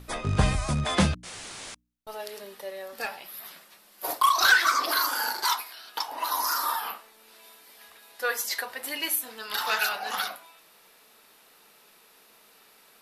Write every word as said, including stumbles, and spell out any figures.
Poza interior. Daj. Тосечка, поделись со мной, мой порядок.